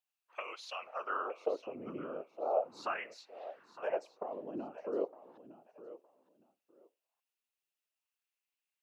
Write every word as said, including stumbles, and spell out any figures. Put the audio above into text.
posts on other social media sites, then it's probably not true.